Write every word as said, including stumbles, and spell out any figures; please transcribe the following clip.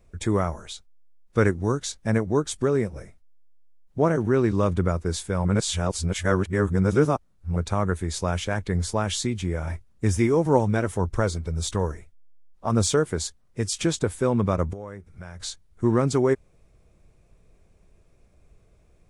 or two hours. But it works, and it works brilliantly. What I really loved about this film and its cinematography slash acting slash C G I, is the overall metaphor present in the story. On the surface, it's just a film about a boy, Max, who runs away